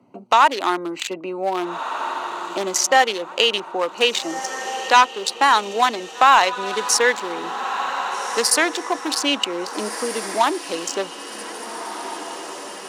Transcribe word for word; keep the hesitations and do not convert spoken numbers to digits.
Body armor should be worn. In a study of eighty-four patients, doctors found one in five needed surgery. The surgical procedures included one case of